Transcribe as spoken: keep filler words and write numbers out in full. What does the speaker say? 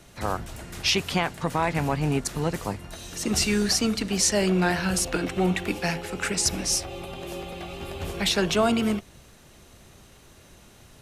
her. She can't provide him what he needs politically. Since you seem to be saying my husband won't be back for Christmas, I shall join him in